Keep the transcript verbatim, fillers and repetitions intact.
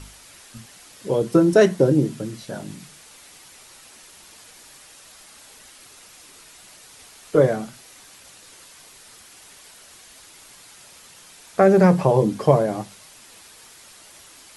我正在等你分享。对啊，但是他跑很快啊。